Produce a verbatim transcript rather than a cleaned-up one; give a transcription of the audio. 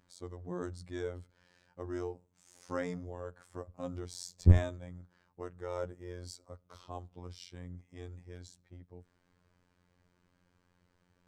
So the words give a real framework for understanding what God is accomplishing in his people.